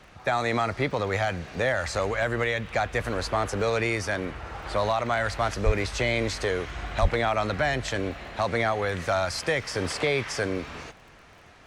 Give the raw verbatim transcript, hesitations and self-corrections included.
Down the amount of people that we had there, so everybody had got different responsibilities, and so a lot of my responsibilities changed to helping out on the bench and helping out with uh, sticks and skates and